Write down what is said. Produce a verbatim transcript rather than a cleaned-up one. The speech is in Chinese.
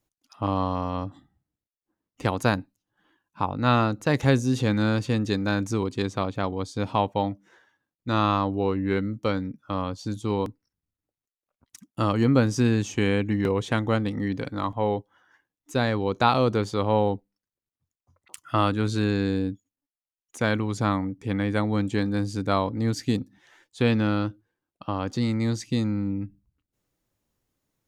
呃，挑战。好，那在开始之前呢，先简单的自我介绍一下，我是浩峰。那我原本呃是做呃原本是学旅游相关领域的，然后在我大二的时候，啊、就是在路上填了一张问卷，认识到 New Skin，所以呢，啊、经营 New Skin